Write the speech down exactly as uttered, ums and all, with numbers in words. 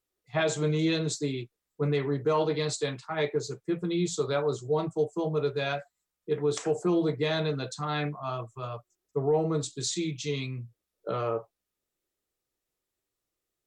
Hasmoneans, the when they rebelled against Antiochus Epiphanes, so that was one fulfillment of that. It was fulfilled again in the time of uh, the Romans besieging uh,